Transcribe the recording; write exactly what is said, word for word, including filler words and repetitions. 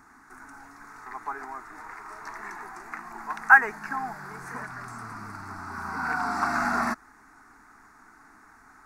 Ça va pas aller loin plus. Ah les cons.